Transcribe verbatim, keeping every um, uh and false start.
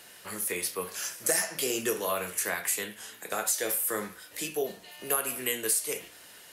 on Facebook. That gained a lot of traction. I got stuff from people not even in the state.